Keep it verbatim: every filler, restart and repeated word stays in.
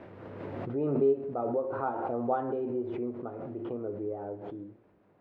Dream big but work hard and one day these dreams might become a reality.